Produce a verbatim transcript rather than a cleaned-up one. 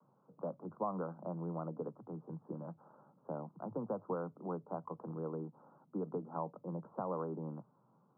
that takes longer, and we want to get it to patients sooner. So I think that's where, where Tackle can really be a big help in accelerating